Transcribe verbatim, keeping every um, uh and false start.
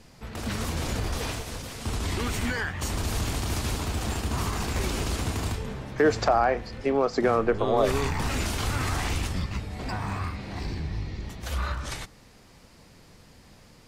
Who's next? Here's Ty. He wants to go in a different way.